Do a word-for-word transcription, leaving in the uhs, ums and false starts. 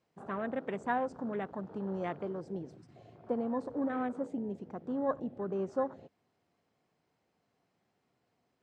estaban represados como la continuidad de los mismos. Tenemos un avance significativo y por eso